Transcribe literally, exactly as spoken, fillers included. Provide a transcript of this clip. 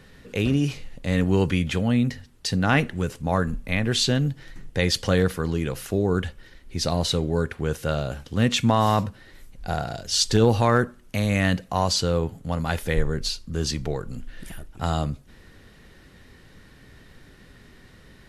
eighty, and we'll be joined tonight with Martin Anderson, bass player for Lita Ford. He's also worked with uh, Lynch Mob, uh, Stillheart, and also one of my favorites, Lizzie Borden. Yeah. Um,